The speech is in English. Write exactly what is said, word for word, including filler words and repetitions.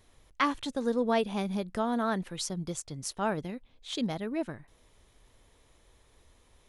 After the little white hen had gone on for some distance farther, she met a river.